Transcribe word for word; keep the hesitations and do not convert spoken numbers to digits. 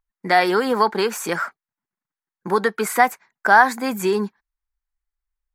Даю его при всех. Буду писать каждый день.